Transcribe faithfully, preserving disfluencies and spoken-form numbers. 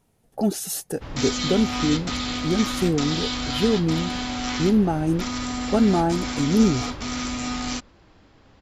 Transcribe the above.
consiste de Don Kyun, Yeon Seung, Jeomin, Youngmin, Wonmin et Minwoo.